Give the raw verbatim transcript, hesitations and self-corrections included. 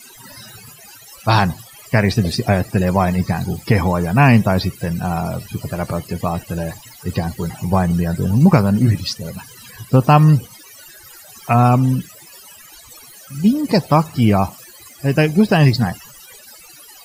vähän kärjistetysti ajattelee vain ikään kuin kehoa ja näin, tai sitten ää, psykoterapeutti, joka ajattelee ikään kuin vain mieltä. Mukaan yhdistelmä. Tota, ähm, minkä takia, tai kysytään ensiksi näin,